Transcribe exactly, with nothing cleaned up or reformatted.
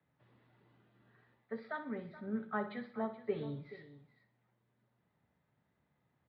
For some reason I just love bees.